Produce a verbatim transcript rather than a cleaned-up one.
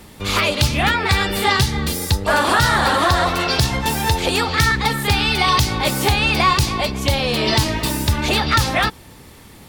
Hey, the romancer, uh-huh, uh-huh. You are a sailor, a tailor, a tailor. You are from